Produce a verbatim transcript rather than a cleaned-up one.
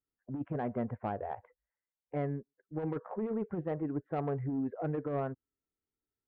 we can identify that. And when we're clearly presented with someone who's undergone